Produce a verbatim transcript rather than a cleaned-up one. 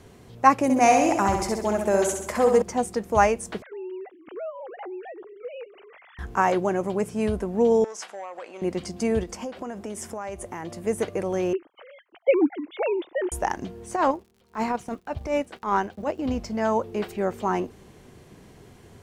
Back in May, I took one of those COVID-tested flights. I went over with you the rules for what you needed to do to take one of these flights and to visit Italy. Then. So, I have some updates on what you need to know if you're flying